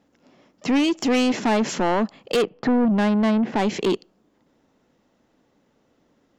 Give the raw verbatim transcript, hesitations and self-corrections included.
three three five four eight two nine nine five eight.